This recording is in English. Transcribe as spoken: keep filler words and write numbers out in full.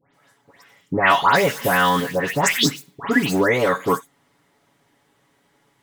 Now, I have found that it's actually pretty rare for